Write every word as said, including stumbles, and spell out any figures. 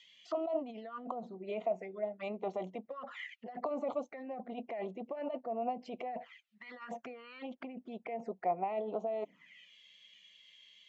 un mandilón con su vieja seguramente, o sea, el tipo da consejos que él no aplica, el tipo anda con una chica de las que él critica en su canal, o sea,